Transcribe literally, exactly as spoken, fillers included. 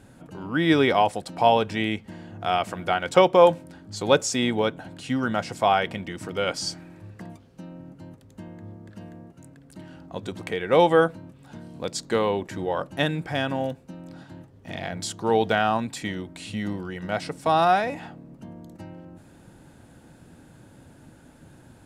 really awful topology uh, from Dynatopo. So let's see what QRemeshify can do for this. I'll duplicate it over. Let's go to our N panel and scroll down to QRemeshify.